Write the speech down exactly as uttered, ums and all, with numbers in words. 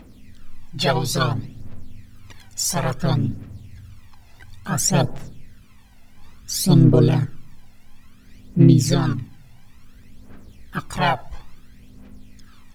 جوزان، سرطان، اسد، سنبله، میزان، عقرب،